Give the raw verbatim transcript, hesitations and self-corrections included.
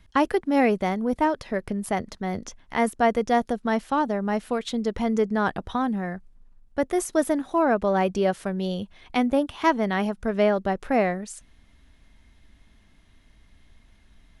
I could marry then without her consentment, as by the death of my father my fortune depended not upon her. But this was an horrible idea for me, and thank heaven I have prevailed by prayers.